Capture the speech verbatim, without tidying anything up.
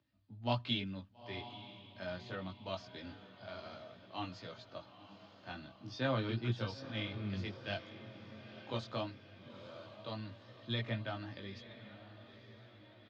vakiinnutti, äh, Sir McBuskin äh, ansiosta tän Se on jo episode, itsessään. niin, mm. ja sitten koska äh, ton legendan, eli